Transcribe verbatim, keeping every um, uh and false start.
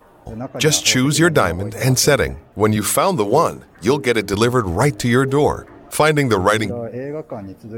Just choose your diamond and setting. When you've found the one, you'll get it delivered right to your door. Finding the right